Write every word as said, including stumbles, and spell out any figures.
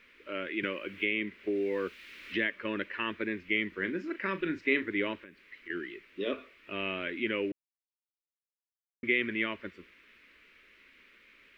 uh, you know, a game for Jack Coan, a confidence game for him. This is a confidence game for the offense, period. Yep. Uh, you know, game in the offensive